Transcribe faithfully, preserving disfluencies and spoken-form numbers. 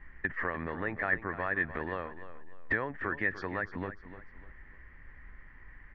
it from the link I provided below. Don't forget select look.